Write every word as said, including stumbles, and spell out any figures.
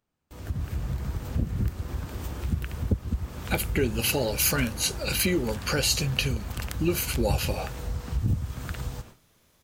After the fall of France, a few were pressed into Luftwaffe.